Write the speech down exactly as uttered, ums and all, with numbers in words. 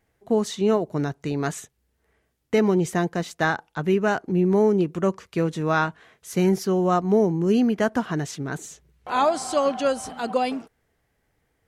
行進を行っています。デモに参加したアビバ・ミモーニ・ブロック教授は、戦争はもう無意味だと話します。Our soldiers are going